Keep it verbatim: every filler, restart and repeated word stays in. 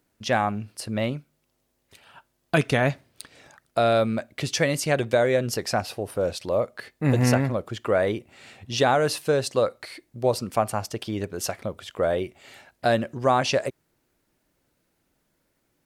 Jan to me. Okay. Um, because Trinity had a very unsuccessful first look, but mm-hmm. the second look was great. Jara's first look wasn't fantastic either, but the second look was great. And Raja